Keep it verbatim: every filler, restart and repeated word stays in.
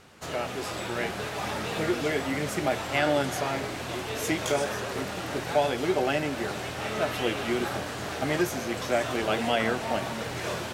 Scott, this is great. Look at, look at, you can see my panel inside, seat belts, the quality. Look at the landing gear. It's absolutely beautiful. I mean, this is exactly like my airplane.